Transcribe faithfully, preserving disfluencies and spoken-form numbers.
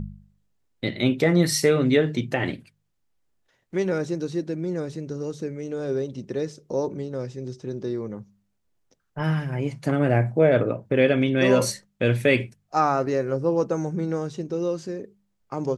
¿En, en qué año se hundió el Titanic? mil novecientos siete, mil novecientos doce, mil novecientos veintitrés o mil novecientos treinta y uno. Ah, ahí esta no me la acuerdo, pero era mil novecientos No, doce. Perfecto. ah, bien, los dos votamos mil novecientos doce, ambos